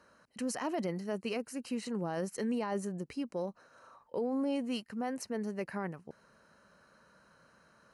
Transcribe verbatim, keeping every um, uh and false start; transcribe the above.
It was evident that the execution was, in the eyes of the people, only the commencement of the carnival.